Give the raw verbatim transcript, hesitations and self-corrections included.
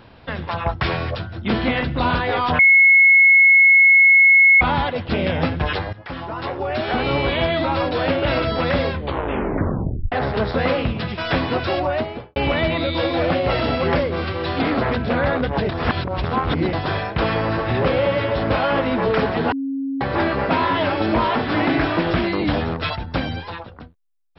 You can't fly off. Nobody can. Run away, run away, run away, run away. Restless age, look away, away, look away, look away. You can turn the picture. Yeah. Hey, buddy, would you like?